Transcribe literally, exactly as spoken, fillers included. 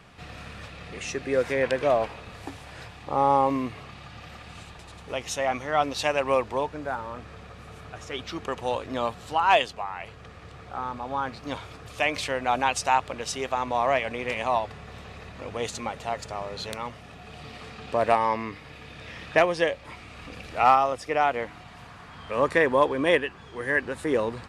it should be okay to go. Um, like I say, I'm here on the side of the road, broken down. A state trooper pull, you know, flies by. Um, I wanted, you know, thanks for uh, not stopping to see if I'm all right or need any help. I'm wasting my tax dollars, you know. But um, that was it. Uh, let's get out of here. Okay, well, we made it. We're here at the field.